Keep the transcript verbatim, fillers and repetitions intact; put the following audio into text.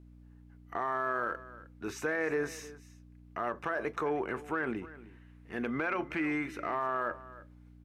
are the saddest, are practical and friendly, and the metal pigs are